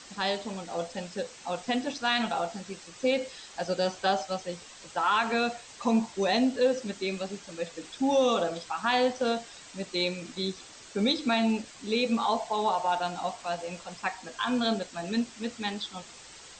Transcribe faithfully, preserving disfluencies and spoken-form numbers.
Haltung und authentisch, authentisch sein oder Authentizität, also dass das, was ich sage, kongruent ist mit dem, was ich zum Beispiel tue oder mich verhalte, mit dem, wie ich für mich mein Leben aufbaue, aber dann auch quasi in Kontakt mit anderen, mit meinen Mitmenschen und